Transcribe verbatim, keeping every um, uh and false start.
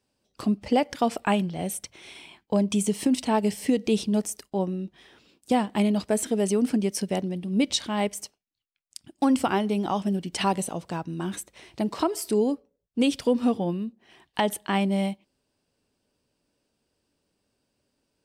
komplett drauf einlässt und diese fünf Tage für dich nutzt, um ja eine noch bessere Version von dir zu werden, wenn du mitschreibst und vor allen Dingen auch, wenn du die Tagesaufgaben machst, dann kommst du nicht drum herum, als eine